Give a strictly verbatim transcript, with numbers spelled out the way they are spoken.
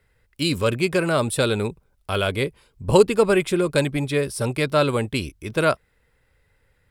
ఈ వర్గీకరణ అంశాలను, అలాగే భౌతిక పరీక్షలో కనిపించే సంకేతాల వంటి ఇతర